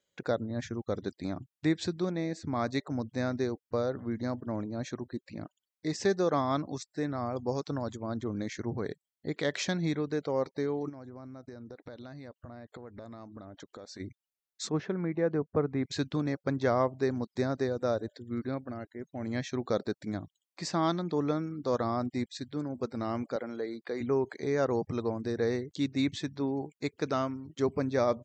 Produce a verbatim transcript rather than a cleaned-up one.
ਕਰਨੀਆਂ ਸ਼ੁਰੂ ਕਰ ਦਿੱਤੀਆਂ। ਦੀਪ ਸਿੱਧੂ ਨੇ ਸਮਾਜਿਕ ਮੁੱਦਿਆਂ ਦੇ ਉੱਪਰ ਵੀਡੀਓ ਬਣਾਉਣੀਆਂ ਸ਼ੁਰੂ ਕੀਤੀਆਂ। ਇਸੇ ਦੌਰਾਨ ਉਸ ਦੇ ਨਾਲ ਬਹੁਤ ਨੌਜਵਾਨ ਜੁੜਨੇ ਸ਼ੁਰੂ ਹੋਏ। ਇੱਕ ਐਕਸ਼ਨ ਹੀਰੋ ਦੇ ਤੌਰ 'ਤੇ ਉਹ ਨੌਜਵਾਨਾਂ ਦੇ ਅੰਦਰ ਪਹਿਲਾਂ ਹੀ ਆਪਣਾ ਇੱਕ ਵੱਡਾ ਨਾਮ ਬਣਾ ਚੁੱਕਾ ਸੀ। ਸੋਸ਼ਲ ਮੀਡੀਆ ਦੇ ਉੱਪਰ ਦੀਪ ਸਿੱਧੂ ਨੇ ਪੰਜਾਬ ਦੇ ਮੁੱਦਿਆਂ 'ਤੇ ਆਧਾਰਿਤ ਵੀਡੀਓ ਬਣਾ ਕੇ ਪਾਉਣੀਆਂ ਸ਼ੁਰੂ ਕਰ ਦਿੱਤੀਆਂ। ਕਿਸਾਨ ਅੰਦੋਲਨ ਦੌਰਾਨ ਦੀਪ ਸਿੱਧੂ ਨੂੰ ਬਦਨਾਮ ਕਰਨ ਲਈ ਕਈ ਲੋਕ ਇਹ ਆਰੋਪ ਲਗਾਉਂਦੇ ਰਹੇ ਕਿ ਦੀਪ ਸਿੱਧੂ ਇੱਕਦਮ ਜੋ ਪੰਜਾਬ